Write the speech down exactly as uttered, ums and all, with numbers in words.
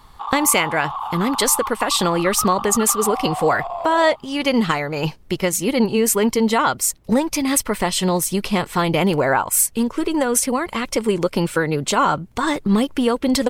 I'm Sandra, and I'm just the professional your small business was looking for. But you didn't hire me because you didn't use LinkedIn Jobs. LinkedIn has professionals you can't find anywhere else, including those who aren't actively looking for a new job, but might be open to the